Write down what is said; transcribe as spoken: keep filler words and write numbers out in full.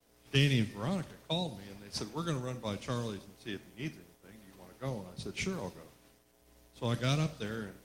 Danny and Veronica called me, and they said, we're going to run by Charlie's and see if he needs anything. Do you want to go? And I said, sure, I'll go. So I got up there, and